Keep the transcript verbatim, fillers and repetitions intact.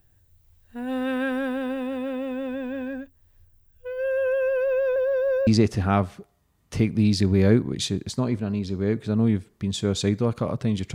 Easy to have, take the easy way out, which it's not even an easy way out, because I know you've been suicidal a couple of times. You've